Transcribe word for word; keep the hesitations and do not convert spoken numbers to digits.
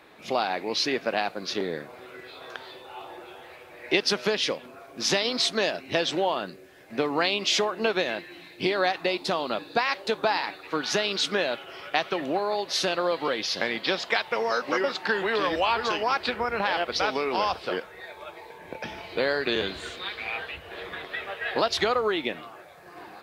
flag. We'll see if it happens here. It's official. Zane Smith has won the rain-shortened event here at Daytona. Back-to-back for Zane Smith at the World Center of Racing. And he just got the word from we his crew. We were watching. We were watching when it happened. Absolutely. That's awesome. Yeah. There it is. Let's go to Regan.